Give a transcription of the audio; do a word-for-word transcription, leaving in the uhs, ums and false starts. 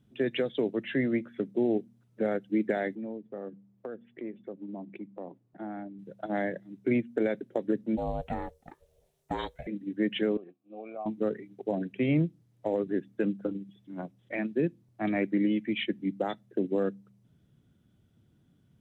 just over three weeks ago that we diagnosed our first case of monkeypox, and I am pleased to let the public know that that individual is no longer in quarantine. All his symptoms have ended, and I believe he should be back to work